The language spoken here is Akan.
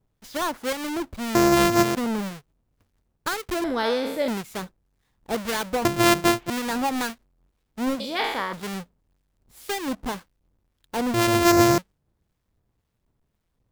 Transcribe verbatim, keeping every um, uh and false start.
Srafoɔ no mu pii no mu. Ampem wa yense nisa. Ebrabo. Nina homa. Nijie saadwene. Senipa. Ani